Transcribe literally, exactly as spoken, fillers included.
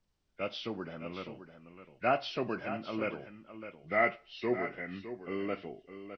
That sobered him a little. That sobered him a little. That sobered him a little.